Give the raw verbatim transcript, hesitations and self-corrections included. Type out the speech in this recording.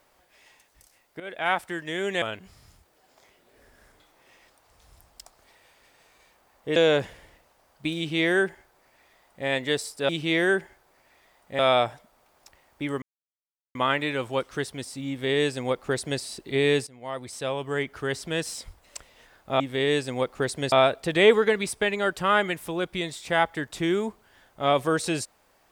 Good afternoon, everyone. To be here and just uh, be here and uh, be reminded of what Christmas Eve is and what Christmas is and why we celebrate Christmas uh, Eve is and what Christmas. Uh, today we're going to be spending our time in Philippians chapter two, uh, verses